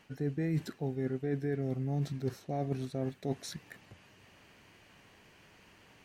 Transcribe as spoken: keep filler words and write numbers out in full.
The debate over whether or not the flowers are toxic.